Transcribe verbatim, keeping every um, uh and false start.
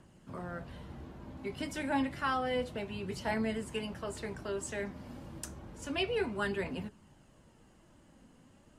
or your kids are going to college, maybe retirement is getting closer and closer. So maybe you're wondering if